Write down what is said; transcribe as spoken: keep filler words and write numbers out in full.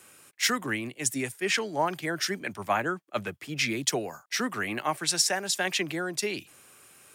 TruGreen is the official lawn care treatment provider of the P G A Tour. TruGreen offers a satisfaction guarantee.